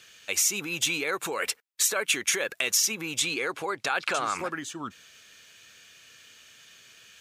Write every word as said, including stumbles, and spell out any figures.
By C B G Airport. Start your trip at C B G airport dot com. Celebrities who were